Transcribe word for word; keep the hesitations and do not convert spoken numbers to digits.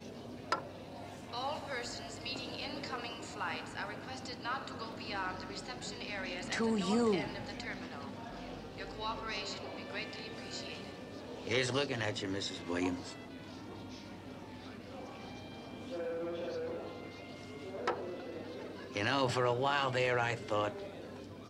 All persons meeting incoming flights are requested not to go beyond the reception areas at the north end of the terminal. Your cooperation will be greatly appreciated. Here's looking at you, Missus Williams. You know, for a while there, I thought